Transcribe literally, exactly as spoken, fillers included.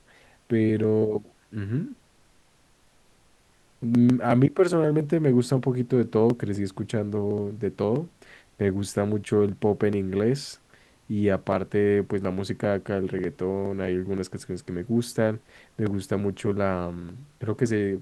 Pero ujú, mm, a mí personalmente me gusta un poquito de todo, crecí escuchando de todo. Me gusta mucho el pop en inglés y aparte pues la música de acá, el reggaetón, hay algunas canciones que me gustan. Me gusta mucho la, mm, creo que se